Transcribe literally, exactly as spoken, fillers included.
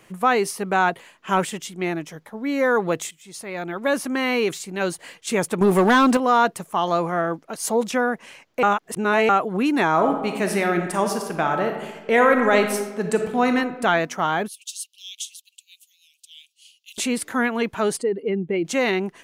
advice about how should she manage her career, what should she say on her resume, if she knows she has to move around a lot to follow her a soldier. Uh, and I, uh, we know, because Erin tells us about it, Erin writes the deployment diatribes, which is a blog she's been doing for a long time. She's currently posted in Beijing